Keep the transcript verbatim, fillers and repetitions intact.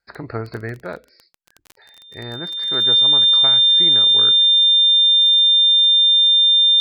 It's composed of eight bits. And this particular address, I'm on a Class C network.